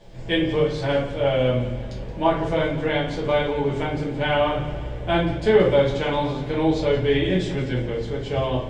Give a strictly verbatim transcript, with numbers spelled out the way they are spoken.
Inputs have um, microphone preamps available with phantom power, and two of those channels can also be instrument inputs, which are